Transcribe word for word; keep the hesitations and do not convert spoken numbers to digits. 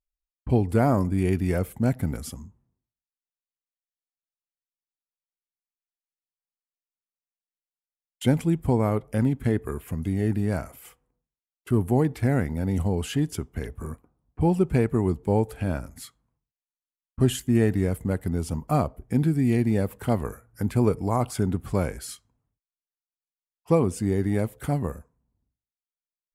Pull down the A D F mechanism. Gently pull out any paper from the A D F. To avoid tearing any whole sheets of paper, pull the paper with both hands. Push the A D F mechanism up into the A D F cover until it locks into place. Close the A D F cover.